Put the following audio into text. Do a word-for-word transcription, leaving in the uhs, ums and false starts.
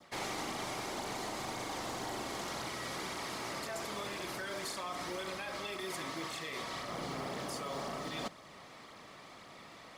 Testimony to fairly soft wood, and that blade is in good shape. So